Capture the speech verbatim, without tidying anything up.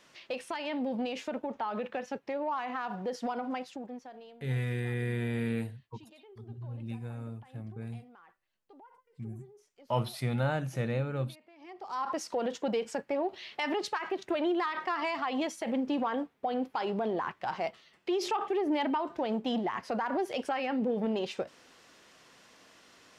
X I M Bhubaneswar को target कर सकते हो. I have this one of my students her name. She get into the college time to N M A T. तो बहुत सारे students optional cerebral देते हैं, तो आप इस कॉलेज को देख सकते हो. एवरेज पैकेज ट्वेंटी लाख का है, highest seventy one point five one lakh का है. T structure is near about twenty lakh. So that was X I M Bhubaneswar.